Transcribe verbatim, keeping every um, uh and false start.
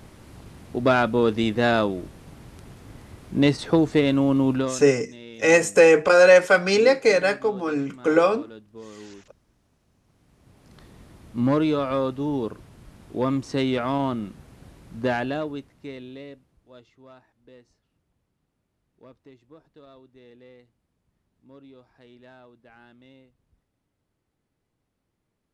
Sí, este padre de familia que era como el clon.